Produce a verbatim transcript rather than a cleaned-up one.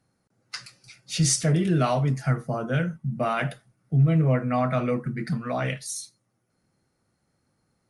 She studied law with her father, but women were not allowed to become lawyers.